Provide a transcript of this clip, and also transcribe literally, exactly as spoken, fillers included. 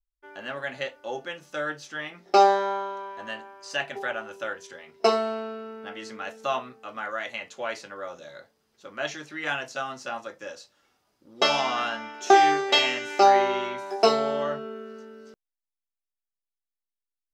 And then we're going to hit open third string, and then second fret on the third string. And I'm using my thumb of my right hand twice in a row there. So measure three on its own sounds like this. One, two, and three, four.